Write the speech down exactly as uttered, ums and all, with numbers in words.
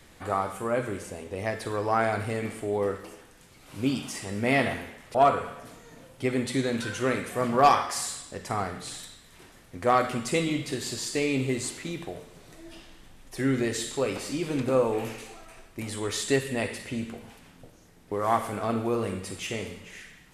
God for everything. They had to rely on Him for meat and manna, water, given to them to drink from rocks at times. And God continued to sustain His people through this place, even though these were stiff-necked people, who were often unwilling to change.